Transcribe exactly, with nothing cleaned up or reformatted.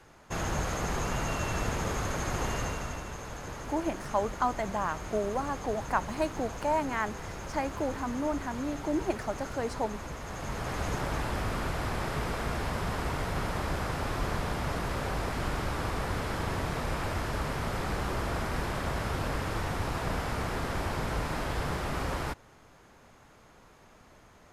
กูเห็นเขาเอาแต่ด่ากูว่ากูกลับให้กูแก้งานใช้กูทำนู่นทำนี่กูไม่เห็นเขาจะเคยชม